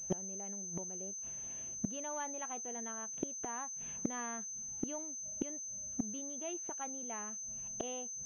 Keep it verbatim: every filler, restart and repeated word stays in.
nila nung bumalik. Ginawa nila kahit wala nakakita na yung, yung binigay sa kanila, eh,